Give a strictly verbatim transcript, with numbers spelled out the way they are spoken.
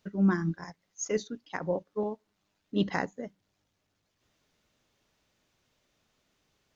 رو منقل سه سوت کباب رو میپزه.